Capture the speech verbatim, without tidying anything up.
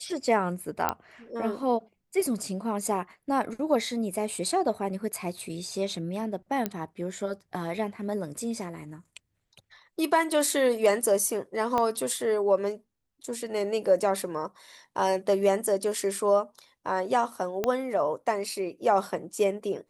是这样子的。然嗯。后这种情况下，那如果是你在学校的话，你会采取一些什么样的办法？比如说，呃，让他们冷静下来呢？一般就是原则性，然后就是我们就是那那个叫什么，呃的原则就是说，啊、要很温柔，但是要很坚定，